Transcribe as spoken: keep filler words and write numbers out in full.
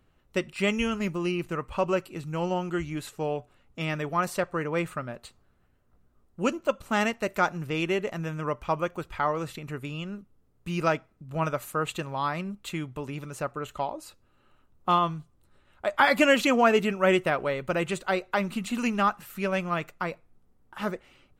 that genuinely believe the Republic is no longer useful and they want to separate away from it, wouldn't the planet that got invaded and then the Republic was powerless to intervene be like one of the first in line to believe in the separatist cause? Um, I, I can understand why they didn't write it that way, but I just, I, I'm continually not feeling like I have